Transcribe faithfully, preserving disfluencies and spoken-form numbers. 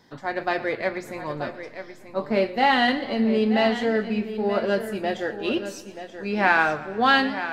Try to vibrate every single note. Okay, then in the measure before, let's see, measure eight, we have one,